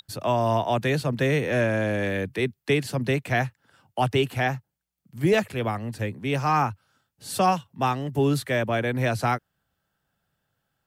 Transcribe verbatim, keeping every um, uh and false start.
og, og det, som det, øh, det, det, som det kan. Og det kan virkelig mange ting. Vi har så mange budskaber i den her sang.